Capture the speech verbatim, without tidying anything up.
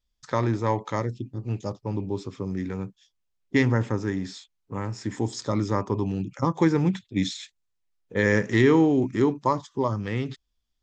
fiscalizar o cara que tá com o cartão do Bolsa Família, né? Quem vai fazer isso, né? Se for fiscalizar todo mundo. É uma coisa muito triste. É, eu, eu particularmente